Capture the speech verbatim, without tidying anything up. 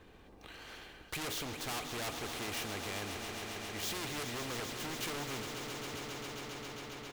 Pearson tapped the application again. You say here you only have two children.